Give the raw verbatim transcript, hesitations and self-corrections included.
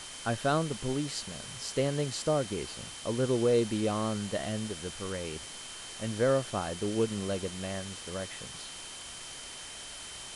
I found the policeman standing stargazing a little way beyond the end of the parade, and verified the wooden-legged man's directions.